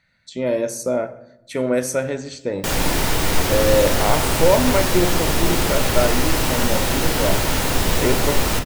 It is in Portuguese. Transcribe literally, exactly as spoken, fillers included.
Tinha essa, tinham essa resistência. É, a forma que eu procuro tratar isso na minha vida, eu procuro